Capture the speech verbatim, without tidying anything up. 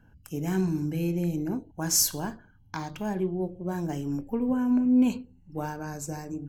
era mu mbeera eno Wasswa atwalibwa okuba nga ye mukulu wa munne gw'aba azaalidde.